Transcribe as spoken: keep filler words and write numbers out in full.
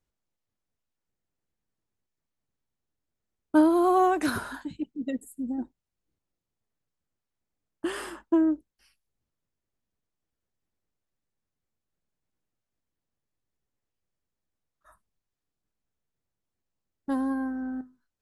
ああ、かわいいですね。うん。ああ。